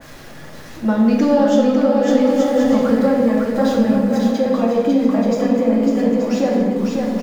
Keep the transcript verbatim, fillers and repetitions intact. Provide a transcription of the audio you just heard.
Magnitudo absoluto objektuaren jakitasunaren txikiagoarekin eta distantzia ikusia du.